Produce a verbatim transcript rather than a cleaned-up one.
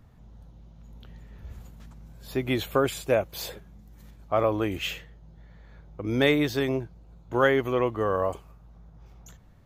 Siggy's first steps on a leash. Amazing, brave little girl.